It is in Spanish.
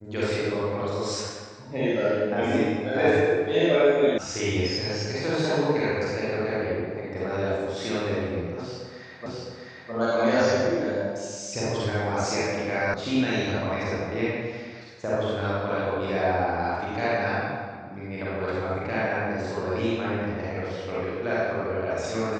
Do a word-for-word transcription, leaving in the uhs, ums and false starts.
Yo sí, por, por los dos. Exacto. Me, me- Así, me parece, a mí me parece muy lindo. así es, es que eso es algo que representa creo que a Perú, el tema de la fusión de alimentos, Con la comida asiática. se ha fusionado con asiática, china y japonesa también, se ha fusionado con la comida africana, vinieron población africana del sur de Lima y tenían ellos sus propios platos, propias preparaciones.